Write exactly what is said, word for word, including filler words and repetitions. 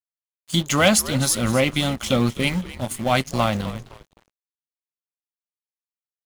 He dressed in his Arabian clothing of white linen.